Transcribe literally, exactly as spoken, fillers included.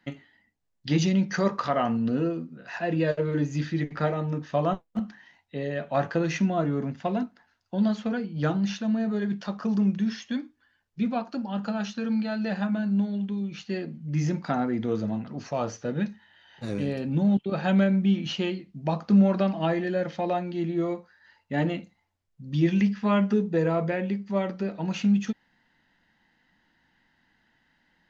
Gecenin kör karanlığı, her yer böyle zifiri karanlık falan. Ee, arkadaşımı arıyorum falan. Ondan sonra yanlışlamaya böyle bir takıldım, düştüm. Bir baktım arkadaşlarım geldi, hemen ne oldu işte, bizim kanadaydı o zamanlar, ufağız tabii. Evet. Ee, ne oldu, hemen bir şey baktım, oradan aileler falan geliyor. Yani birlik vardı, beraberlik vardı ama şimdi çok